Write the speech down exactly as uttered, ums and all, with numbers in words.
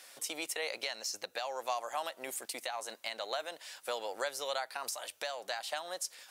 T V today. Again, this is the Bell Revolver helmet, new for two thousand eleven, available at revzilla dot com slash bell dash helmets.